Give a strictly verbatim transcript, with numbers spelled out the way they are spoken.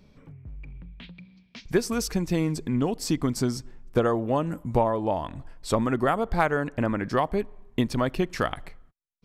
This list contains note sequences that are one bar long. So I'm going to grab a pattern and I'm going to drop it into my kick track.